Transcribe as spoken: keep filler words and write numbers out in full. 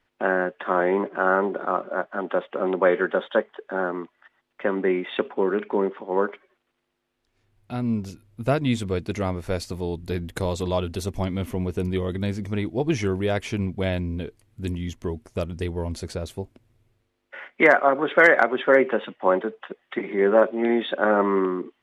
uh, town and uh, and just and the wider district um, can be supported going forward. And that news about the Drama Festival did cause a lot of disappointment from within the organising committee. What was your reaction when the news broke that they were unsuccessful? Yeah, I was very, I was very disappointed to, to hear that news. Um,